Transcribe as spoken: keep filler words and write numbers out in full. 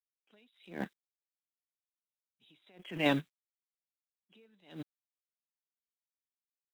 place here. He said to them, "Give them